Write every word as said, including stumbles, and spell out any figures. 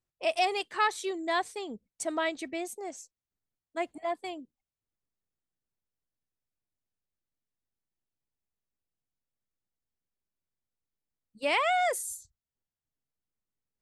And it costs you nothing to mind your business. Like nothing. Yes.